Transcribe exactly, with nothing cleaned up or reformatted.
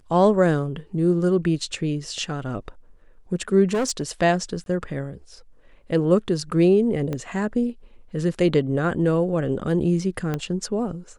All round, new little beech trees shot up, which grew just as fast as their parents, and looked as green and as happy as if they did not know what an uneasy conscience was.